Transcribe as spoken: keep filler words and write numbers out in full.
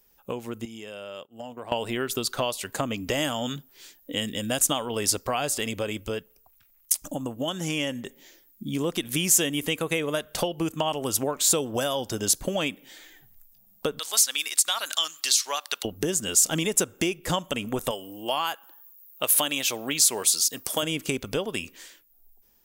over the uh, longer haul here as those costs are coming down, and, and that's not really a surprise to anybody. But on the one hand, you look at Visa and you think, okay, well, that toll booth model has worked so well to this point. But, but listen, I mean, it's not an undisruptible business. I mean, it's a big company with a lot of financial resources and plenty of capability.